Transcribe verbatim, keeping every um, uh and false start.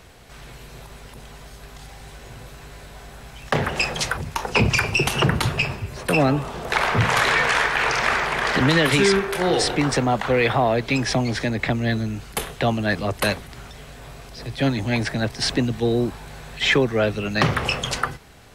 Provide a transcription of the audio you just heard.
Come on. The minute he sp spins him up very high, Ding Song is going to come around and dominate like that. So Johnny Huang's going to have to spin the ball shorter over the net.